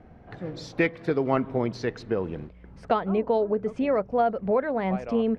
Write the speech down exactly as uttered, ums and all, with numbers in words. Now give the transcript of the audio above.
Stick to the one point six billion dollars. Scott Nickel with the Sierra Club Borderlands team